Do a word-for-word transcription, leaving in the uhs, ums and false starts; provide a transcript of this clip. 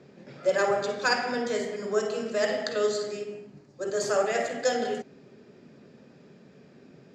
that our department has been working very closely with the South African